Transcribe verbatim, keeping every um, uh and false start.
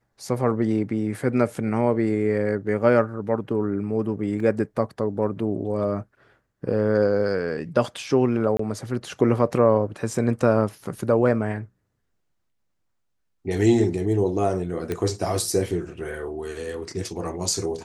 السفر بي بيفيدنا في ان هو بي بيغير برضو المود وبيجدد طاقتك برضو و آه، ضغط الشغل لو ما سافرتش كل فترة بتحس ان انت في في دوامة يعني. جميل جميل والله. يعني لو ده كويس انت عاوز تسافر، آه، و- وتلف بره مصر